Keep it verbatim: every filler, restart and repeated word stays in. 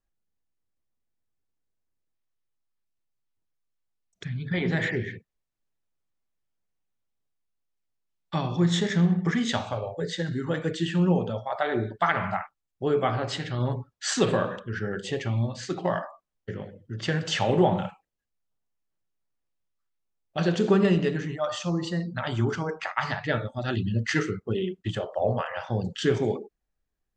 对，你可以再试一试。啊，我会切成不是一小块吧，我会切成，比如说一个鸡胸肉的话，大概有个巴掌大，我会把它切成四份儿，就是切成四块儿这种，就是切成条状的。而且最关键一点就是要稍微先拿油稍微炸一下，这样的话它里面的汁水会比较饱满，然后你最后